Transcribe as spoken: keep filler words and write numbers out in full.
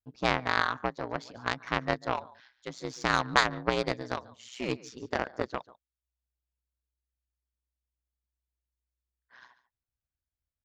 片啊，或者我喜欢看那种就是像漫威的这种续集的这种。